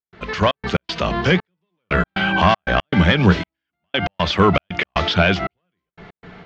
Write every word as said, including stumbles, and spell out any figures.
A truck that's the pick of the litter. Hi, I'm Henry. My boss Herb Adcox has